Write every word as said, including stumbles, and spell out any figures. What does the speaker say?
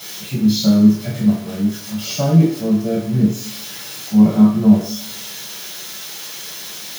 hinsawdd economaidd a llai o ddefnydd o'r adnodd.